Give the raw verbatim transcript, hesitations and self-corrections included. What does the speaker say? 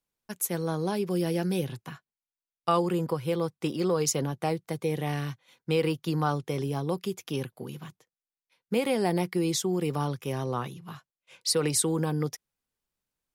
katsella laivoja ja merta. Aurinko helotti iloisena täyttä terää, meri kimalteli ja lokit kirkuivat. Merellä näkyi suuri valkea laiva. Se oli suunnannut